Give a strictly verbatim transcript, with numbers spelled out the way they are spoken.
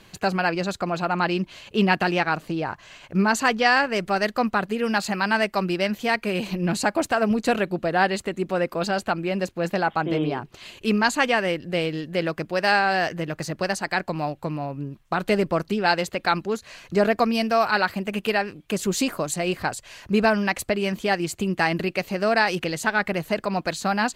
estas maravillosas como Sara Marín y Natalia García. Más allá de poder compartir una semana de convivencia que nos ha costado mucho recuperar este tipo de cosas también después de la pandemia. Sí. Y más allá de, de, de lo que pueda, de lo que se pueda sacar como, como parte deportiva de este campus, yo recomiendo a la gente que quiera que sus hijos e hijas vivan una experiencia distinta, enriquecedora y que les haga crecer como personas,